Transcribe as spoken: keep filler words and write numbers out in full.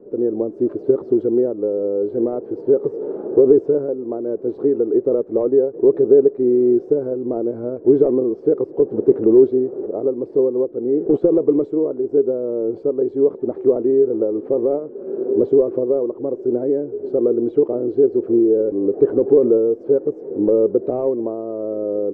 التنمية المهندسين في صفاقس وجميع الجامعات في صفاقس، وهذا يسهل معناها تشغيل الإطارات العليا، وكذلك يسهل معناها ويجعل من صفاقس قطب تكنولوجي على المستوى الوطني. وإن شاء الله بالمشروع اللي زاد إن شاء الله يجي وقت نحكيو عليه الفضاء، مشروع الفضاء والأقمار الصناعية إن شاء الله اللي مشروع إنجازه في التكنوبول صفاقس بالتعاون مع